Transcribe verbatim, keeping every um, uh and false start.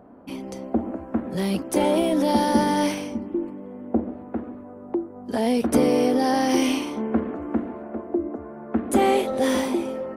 Like daylight, like daylight.